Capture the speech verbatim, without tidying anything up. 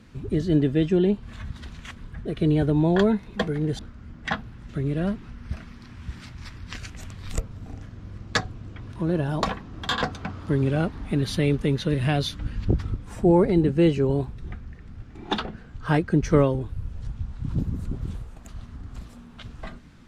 is individually, like any other mower. Bring this, bring it up, pull it out, bring it up, and the same thing. So it has four individual height control.